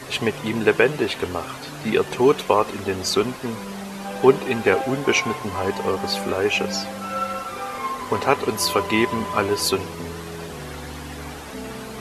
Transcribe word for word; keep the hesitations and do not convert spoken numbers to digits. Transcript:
ich mit ihm lebendig gemacht, die ihr tot wart in den Sünden und in der Unbeschnittenheit eures Fleisches, und hat uns vergeben alle Sünden.